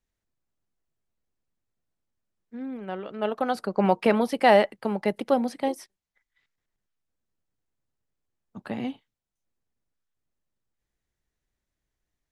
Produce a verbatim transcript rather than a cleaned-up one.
Mm, no lo, no lo conozco. ¿Como qué música, como qué tipo de música es? Ok.